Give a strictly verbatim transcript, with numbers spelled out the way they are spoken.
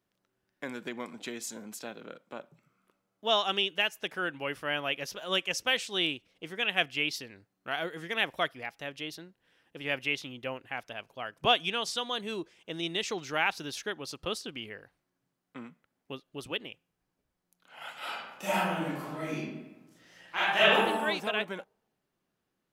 And that they went with Jason instead of it, but... Well, I mean, that's the current boyfriend. Like, like especially if you're going to have Jason, right? If you're going to have Clark, you have to have Jason. If you have Jason, you don't have to have Clark. But, you know, someone who, in the initial drafts of the script, was supposed to be here mm-hmm. was was Whitney. That would have been great. I, that would have been great, but I... Been...